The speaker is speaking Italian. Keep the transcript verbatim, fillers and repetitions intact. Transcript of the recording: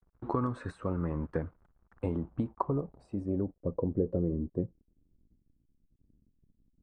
riproducono sessualmente e il piccolo si sviluppa completamente.